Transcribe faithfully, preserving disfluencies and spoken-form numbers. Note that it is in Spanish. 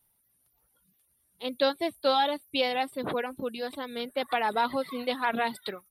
Entonces todas las piedras se fueron furiosamente para abajo sin dejar rastro.